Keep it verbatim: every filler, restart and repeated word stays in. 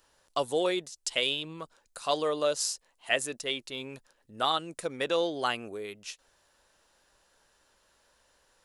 Avoid tame, colorless, hesitating, non-committal language.